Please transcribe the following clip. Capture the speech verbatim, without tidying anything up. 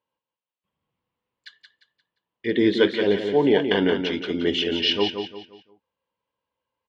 It is a California Energy Commission show.